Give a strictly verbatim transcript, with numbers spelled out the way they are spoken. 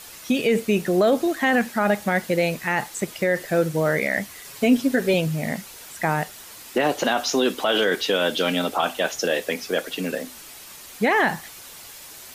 He is the Global Head of Product Marketing at Secure Code Warrior. Thank you for being here, Scott. Yeah, it's an absolute pleasure to uh, join you on the podcast today. Thanks for the opportunity. Yeah.